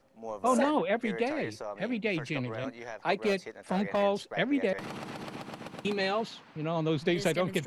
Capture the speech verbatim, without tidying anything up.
more of a... Oh, no, every day. So, I mean, every day, Jennifer. I get phone calls every day. Emails, you know, on those days I don't get